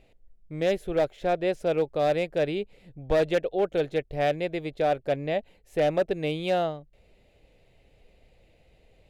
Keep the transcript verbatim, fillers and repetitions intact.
में सुरक्षा दे सरोकारें करी बजट होटल च ठैह्रने दे बिचार कन्नै सैह्‌मत नेईं आं।